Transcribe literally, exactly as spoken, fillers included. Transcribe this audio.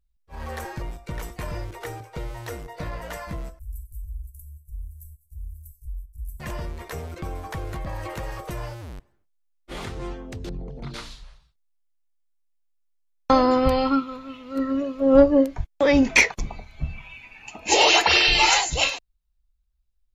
Link.